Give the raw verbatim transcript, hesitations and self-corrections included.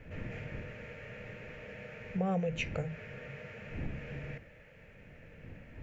мамочка